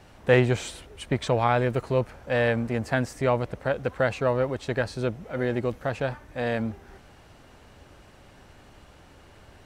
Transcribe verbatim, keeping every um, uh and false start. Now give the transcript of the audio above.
They just speak so highly of the club, um, the intensity of it, the, pre the pressure of it, which I guess is a, a really good pressure. Um,